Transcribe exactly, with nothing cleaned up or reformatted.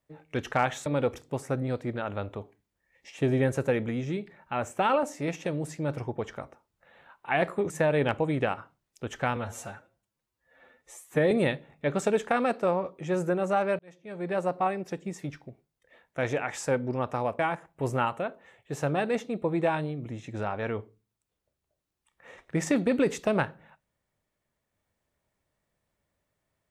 Dočkáš se do předposledního týdne adventu. Štědrý den se tady blíží, ale stále si ještě musíme trochu počkat. A jako série napovídá, dočkáme se. Stejně jako se dočkáme toho, že zde na závěr dnešního videa zapálím třetí svíčku. Takže až se budu natahovat kách, poznáte, že se mé dnešní povídání blíží k závěru. Když si v Bibli čteme